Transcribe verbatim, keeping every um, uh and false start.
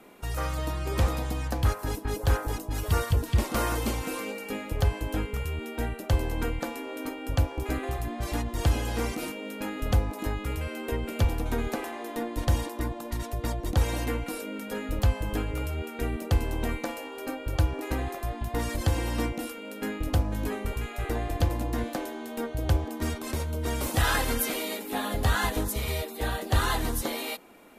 Narrative, yeah, narrative, yeah, narrative.